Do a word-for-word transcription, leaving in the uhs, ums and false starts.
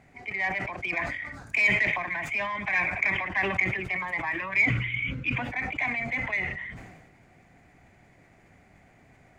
actividad deportiva, que es de formación, para reforzar lo que es el tema de valores, y pues prácticamente pues